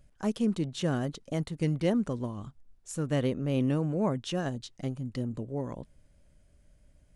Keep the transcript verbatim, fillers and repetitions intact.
I came to judge and to condemn the law, so that it may no more judge and condemn the world.